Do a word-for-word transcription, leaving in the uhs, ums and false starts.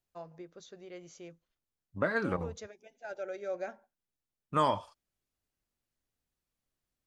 hobby, posso dire di sì. Tu Bello. ci hai mai pensato allo yoga? No,